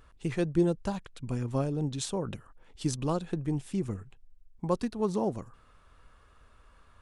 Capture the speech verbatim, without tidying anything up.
He had been attacked by a violent disorder. His blood had been fevered, but it was over.